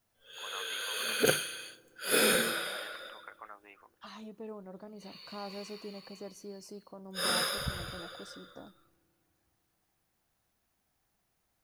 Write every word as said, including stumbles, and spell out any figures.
Con audífonos. Toca con audífonos. Ay, pero uno organizar casa, eso tiene que ser sí o sí con un bafle, con alguna cosita.